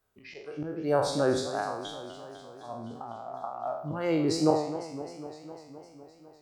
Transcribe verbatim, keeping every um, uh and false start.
shit that nobody else knows about. Um, uh, my aim is not, not, not, not, not, not, not